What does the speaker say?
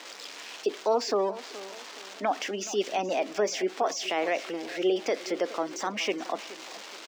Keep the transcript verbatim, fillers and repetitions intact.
it also not receive any adverse reports directly related to the consumption of